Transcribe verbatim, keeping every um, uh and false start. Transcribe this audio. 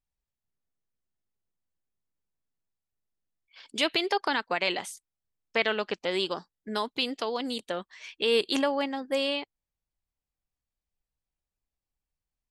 Yo pinto con acuarelas, pero lo que te digo, no pinto bonito. Eh, y lo bueno de